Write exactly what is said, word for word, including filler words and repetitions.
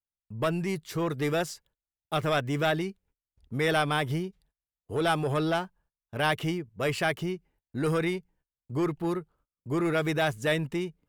बन्दी छोर दिवस अथवा दिवाली, मेला माघी, होला मोहल्ला, राखी, वैशाखी, लोहरी, गुरपुर, गुरु रविदास जयन्ती